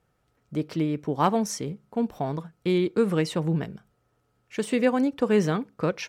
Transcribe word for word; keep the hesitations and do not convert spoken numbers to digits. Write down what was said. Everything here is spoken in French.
Des clés pour avancer, comprendre et œuvrer sur vous-même. Je suis Véronique Thorezin, coach,